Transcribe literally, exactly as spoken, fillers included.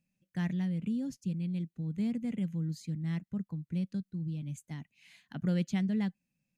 Carla Berríos tienen el poder de revolucionar por completo tu bienestar, aprovechando la